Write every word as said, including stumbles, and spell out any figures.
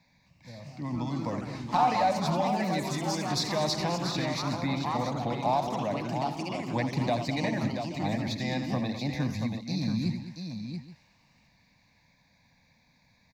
Doing balloon party. Howdy, I was wondering if you would discuss conversations being quote-unquote off the record when conducting an interview. I understand from an interviewee